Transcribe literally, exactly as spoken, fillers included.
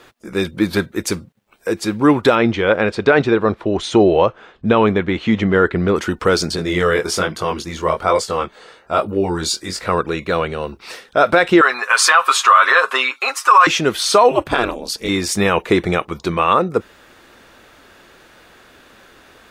there's, it's a, it's a, it's a real danger, and it's a danger that everyone foresaw, knowing there'd be a huge American military presence in the area at the same time as the Israel-Palestine uh, war is, is currently going on. Uh, back here in uh, South Australia, the installation of solar panels is now keeping up with demand. The